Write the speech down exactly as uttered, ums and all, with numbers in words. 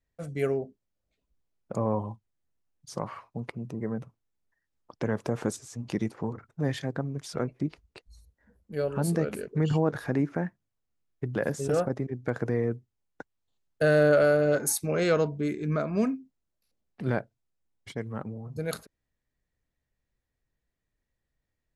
بيرو. اه صح، ممكن تيجي منها. كنت لعبتها في اساسن كريد فور. ماشي، هكمل سؤال فيك. يلا سؤال يا عندك مين باشا. هو الخليفة اللي أسس ايوه. مدينة بغداد؟ آه آه اسمه ايه يا ربي، المأمون. لا، مش المأمون. اديني اختيار.